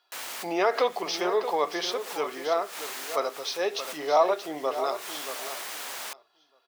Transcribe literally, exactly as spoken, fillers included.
N'hi ha que el conserven com a peça d'abrigar per a passeig i gala hivernals.